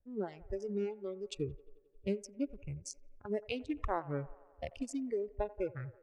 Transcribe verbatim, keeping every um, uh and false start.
Unlike as a man learned the truth and significance of that ancient proverb that kissing goes by favor.